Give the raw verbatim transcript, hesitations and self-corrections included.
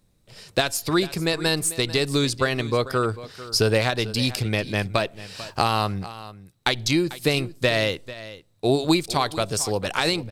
That's three That's commitments. Three commitments. They did lose they Brandon did lose Booker, Booker, so they had a so decommitment. But um, I do think that, we've talked about this a little bit. I think